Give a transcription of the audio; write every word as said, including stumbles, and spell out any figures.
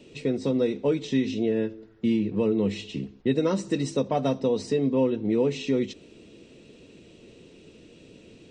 święconej ojczyźnie i wolności. jedenastego listopada to symbol miłości ojczyzny.